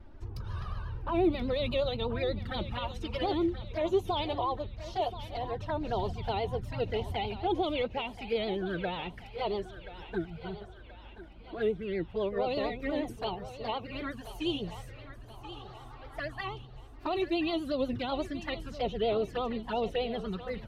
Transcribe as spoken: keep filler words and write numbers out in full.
I remember to get like a weird kind of pass to get in. There's a sign of all the ships and their terminals, you guys. Let's see what they say. Don't tell me your pass to get in the back. That is. What do you think you're pull over up there? Princess, Navigator of the Seas. What says that? Funny thing is, it was in Galveston, Texas yesterday. I was filming, I was saying this on the pre